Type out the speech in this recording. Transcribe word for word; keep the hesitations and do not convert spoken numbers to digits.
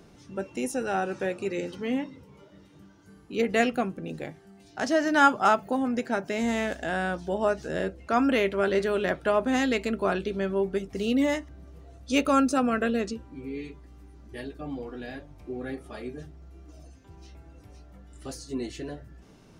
बत्तीस हज़ार रुपये की रेंज में है। ये डेल कंपनी का है। अच्छा जनाब, आपको हम दिखाते हैं बहुत कम रेट वाले जो लैपटॉप हैं लेकिन क्वालिटी में वो बेहतरीन है। ये कौन सा मॉडल है जी? ये डेल का मॉडल है, कोर आई फाइव है, फर्स्ट जनरेशन है।